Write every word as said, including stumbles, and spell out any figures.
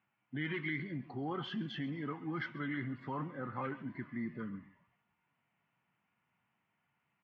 Lediglich im Chor sind sie in ihrer ursprünglichen Form erhalten geblieben.